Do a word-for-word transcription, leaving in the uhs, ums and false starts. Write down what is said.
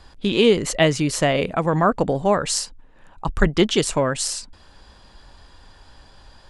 He is, as you say, a remarkable horse, a prodigious horse.